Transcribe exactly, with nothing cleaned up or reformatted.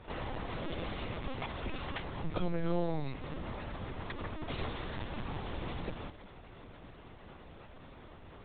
I'm coming home.